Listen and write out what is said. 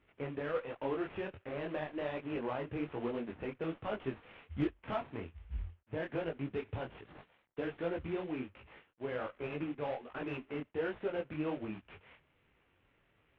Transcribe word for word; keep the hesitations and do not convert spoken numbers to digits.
and their ownership and Matt Nagy and Ryan Pace are willing to take those punches, you, trust me, they're going to be big punches. There's going to be a week where Andy Dalton, I mean, it, there's going to be a week